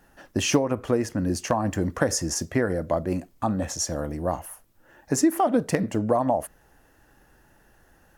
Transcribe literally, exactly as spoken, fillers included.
The shorter policeman is trying to impress his superior by being unnecessarily rough, as if I'd attempt to run off.